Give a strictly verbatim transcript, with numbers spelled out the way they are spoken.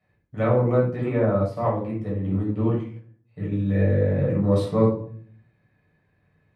لا والله الدنيا صعبة جدا اليومين دول. ال- المواصلات